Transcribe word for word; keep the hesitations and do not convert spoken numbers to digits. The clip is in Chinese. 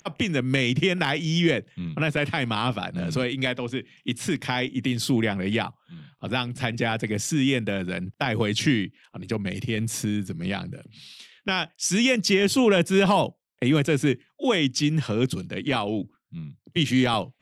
病人每天来医院，嗯、那实在太麻烦了，嗯、所以应该都是一次开一定数量的药，嗯、让参加这个试验的人带回去，你就每天吃怎么样的。那实验结束了之后，因为这是未经核准的药物，嗯、必须要